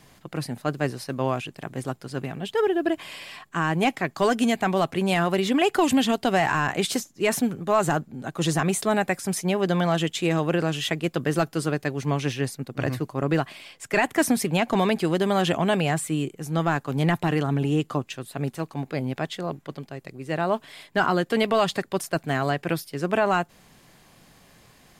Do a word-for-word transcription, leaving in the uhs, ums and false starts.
poprosím flat white so sebou a že teda bezlaktozový. A že dobre, dobre. A nejaká kolegyňa tam bola pri nej a hovorí, že mlieko už máš hotové. A ešte ja som bola za, akože zamyslená, tak som si neuvedomila, že či je hovorila, že však je to bezlaktozové, tak už môžeš, že som to pred chvíľkou robila. Skrátka som si v nejakom momente uvedomila, že ona mi asi znova ako nenaparila mlieko, čo sa mi celkom úplne nepáčilo, potom to aj tak vyzeralo. No ale to nebolo až tak podstatné, ale proste zobrala